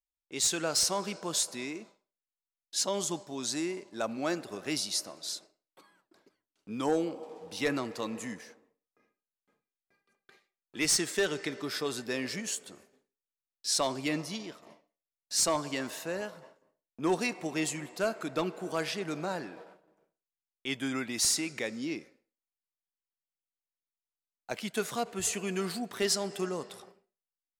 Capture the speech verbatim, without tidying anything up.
et cela sans riposter, sans opposer la moindre résistance. Non, bien entendu. Laisser faire quelque chose d'injuste, sans rien dire, sans rien faire, n'aurait pour résultat que d'encourager le mal et de le laisser gagner. À qui te frappe sur une joue, présente l'autre.